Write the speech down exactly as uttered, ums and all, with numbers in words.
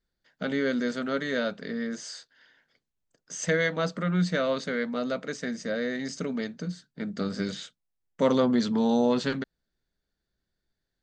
A nivel de sonoridad es, se ve más pronunciado, se ve más la presencia de instrumentos, entonces por lo mismo se